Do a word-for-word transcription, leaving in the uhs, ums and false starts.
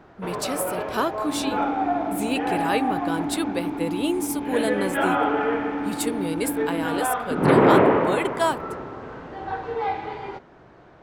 مےٚ چھےٚ سیٹھاہ خوشی ز یہ کرایہ مکان چھ بہترین سکولن نزدیک۔ یہ چھ میٲنس عیالس خٲطرٕ اکھ بٔڑ کتھ۔